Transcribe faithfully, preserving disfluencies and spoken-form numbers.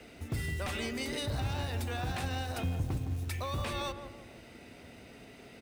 Don't leave me high and dry.